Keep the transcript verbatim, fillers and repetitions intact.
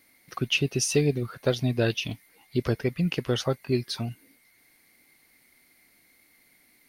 ключи от серой двухэтажной дачи и по тропинке прошла к крыльцу.